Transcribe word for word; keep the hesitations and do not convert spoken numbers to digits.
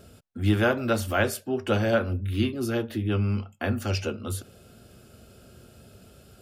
Wir werden das Weißbuch daher in gegenseitigem Einverständnis